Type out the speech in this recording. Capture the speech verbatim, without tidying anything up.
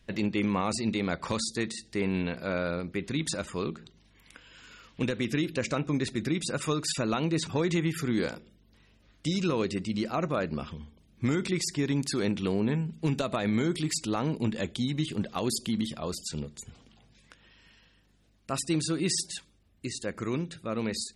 in dem Maß, in dem er kostet, den äh, Betriebserfolg. Und der, Betrieb, der Standpunkt des Betriebserfolgs verlangt es heute wie früher, die Leute, die die Arbeit machen, möglichst gering zu entlohnen und dabei möglichst lang und ergiebig und ausgiebig auszunutzen. Dass dem so ist, ist der Grund, warum es